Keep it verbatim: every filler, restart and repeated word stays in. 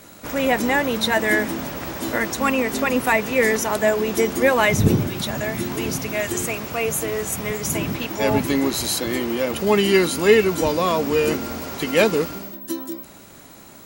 We have known each other for twenty or twenty-five years, although we didn't realize we knew each other. We used to go to the same places, knew the same people. Everything was the same, yeah. twenty years later, voila, we're together.